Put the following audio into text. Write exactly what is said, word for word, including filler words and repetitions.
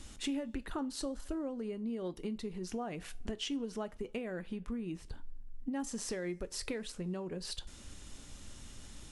She had become so thoroughly annealed into his life that she was like the air he breathed, necessary but scarcely noticed.